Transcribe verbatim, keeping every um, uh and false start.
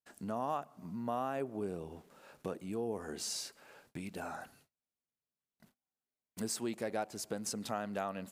Not my will, but yours be done. This week I got to spend some time down in